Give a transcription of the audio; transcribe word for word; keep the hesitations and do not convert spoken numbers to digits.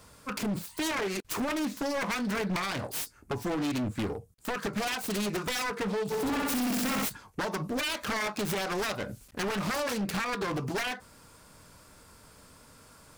can ferry twenty-four hundred miles before needing fuel. For capacity, the Valor can hold fourteen ships, while the Black Hawk is at eleven. And when hauling cargo, the Black